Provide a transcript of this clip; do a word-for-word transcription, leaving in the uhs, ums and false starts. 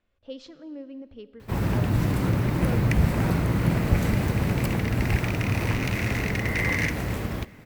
Patiently moving the papers forward.